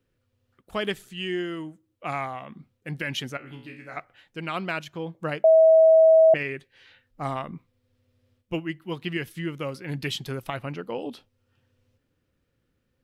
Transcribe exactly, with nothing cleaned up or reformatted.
quite a few um, inventions that we can give you that they're non-magical, right? Made, um, but we will give you a few of those in addition to the five hundred gold.